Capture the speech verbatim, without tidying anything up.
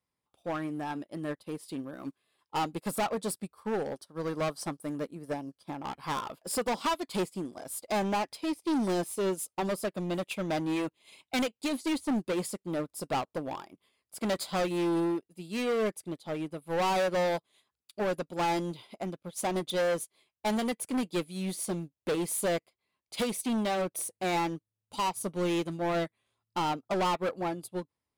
pouring them in their tasting room. Um, because that would just be cruel to really love something that you then cannot have. So they'll have a tasting list, and that tasting list is almost like a miniature menu, and it gives you some basic notes about the wine. It's going to tell you the year, it's going to tell you the varietal or the blend and the percentages, and then it's going to give you some basic tasting notes, and possibly the more um, elaborate ones will